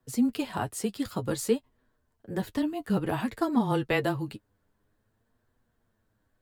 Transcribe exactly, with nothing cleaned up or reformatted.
سم کے حادثے کی خبر سے دفتر میں گھبراہٹ کا ماحول پیدا ہو گیا۔